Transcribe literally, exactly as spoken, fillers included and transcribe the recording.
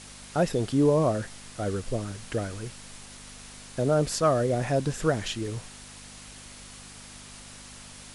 "I think you are," I replied dryly. "And I'm sorry I had to thrash you."